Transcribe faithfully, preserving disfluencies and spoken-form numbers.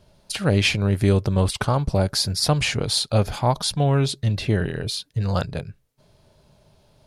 Restoration revealed the most complex and sumptuous of Hawksmoor's interiors in London.